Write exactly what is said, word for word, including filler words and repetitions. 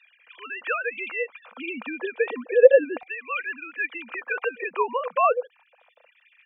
उन्हें जा रही है ये जूते पहनकर एल्विस ने मार्टिन लूथर किंग के कत्ल के दो माह बाद